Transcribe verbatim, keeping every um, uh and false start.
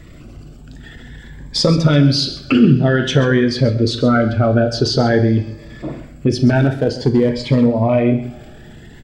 Sometimes our acharyas have described how that society is manifest to the external eye